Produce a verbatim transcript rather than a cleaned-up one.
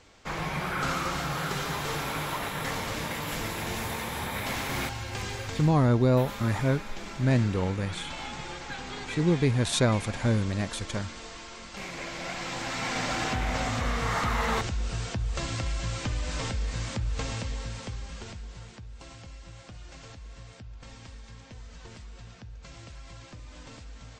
Tomorrow will, I hope, mend all this. She will be herself at home in Exeter.